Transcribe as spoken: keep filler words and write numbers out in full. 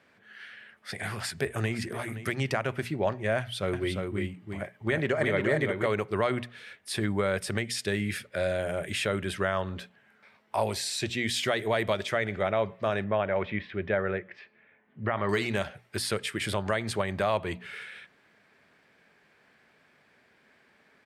I think, oh, it's a bit uneasy. Like, bring your dad up if you want, yeah. So we so we, we we ended up anyway. We ended up going up the road to uh, to meet Steve. Uh, he showed us round. I was seduced straight away by the training ground. I, man in mind, I was used to a derelict Ram Arena as such, which was on Rainsway in Derby.